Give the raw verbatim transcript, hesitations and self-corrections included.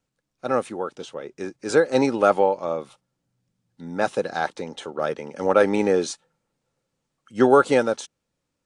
I don't know if you work this way. Is, is there any level of method acting to writing? And what I mean is, you're working on that